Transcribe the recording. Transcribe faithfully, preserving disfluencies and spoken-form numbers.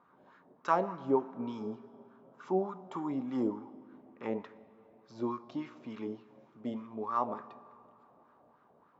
Tan Yeok Nee, Foo Tui Liew, and Zulkifli bin Mohamed.